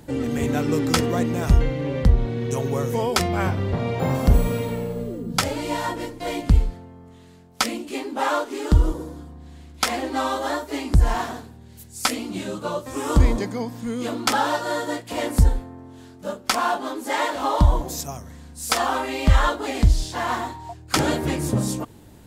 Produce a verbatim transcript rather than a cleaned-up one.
It may not look good right now. Don't worry. Oh, my. Lately I've been thinking, thinking about you, and all the things I've seen you go through. Seen you go through. Your mother, the cancer, the problems at home. Sorry. Sorry, I wish I could fix what's wrong.